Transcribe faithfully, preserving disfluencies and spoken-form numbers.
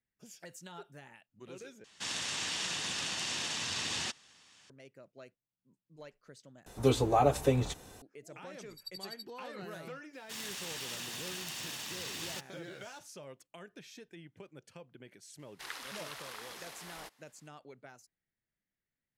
It's not that. What, what is, is it? it? Makeup, like like crystal meth. There's a lot of things. It's a bunch of it's mind blown. I'm right. thirty-nine years old and I'm learning today. Yeah, the yes. bath salts aren't the shit that you put in the tub to make it smell good. That's, no, that's not. That's not what bath.